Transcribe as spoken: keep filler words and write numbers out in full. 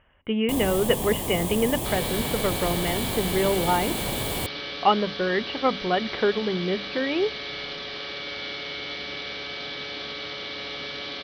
Do you know that we're standing in the presence of a romance in real life? On the verge of a blood-curdling mystery?